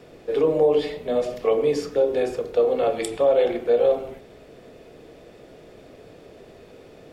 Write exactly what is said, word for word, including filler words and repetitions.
Drumuri ne-ați promis că de săptămâna viitoare eliberăm